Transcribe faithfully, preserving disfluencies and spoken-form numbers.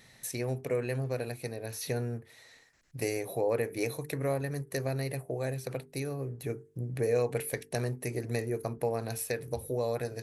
sí es un problema para la generación de jugadores viejos que probablemente van a ir a jugar ese partido. Yo veo perfectamente que el medio campo van a ser dos jugadores